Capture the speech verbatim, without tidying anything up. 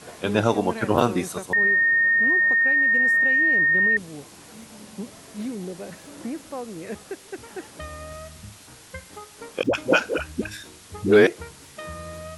얘네하고 뭐 결혼하는 데 있어서. Какой, ну, по крайней мере, для настроения, для моего юного, не вполне. 왜?